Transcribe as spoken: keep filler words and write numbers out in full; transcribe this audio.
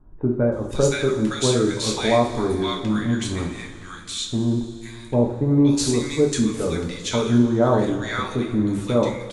Does that oppressor and slave are cooperators in ignorance, and, while seeming to afflict each other, are in reality afflicting themselves.